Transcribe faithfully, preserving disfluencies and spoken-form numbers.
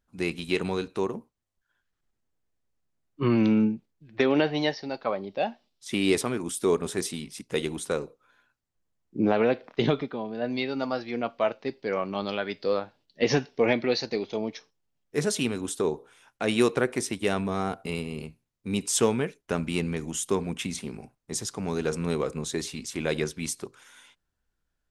de Guillermo del Toro. Mm, de unas niñas y una cabañita. Sí, eso me gustó, no sé si, si te haya gustado. La verdad, te digo que como me dan miedo, nada más vi una parte, pero no, no la vi toda. Esa, por ejemplo, esa te gustó mucho. Esa sí me gustó. Hay otra que se llama eh, Midsommar, también me gustó muchísimo. Esa es como de las nuevas, no sé si, si la hayas visto.